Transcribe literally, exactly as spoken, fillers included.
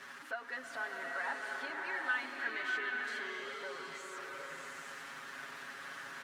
Focused on your breath, give your mind permission to release.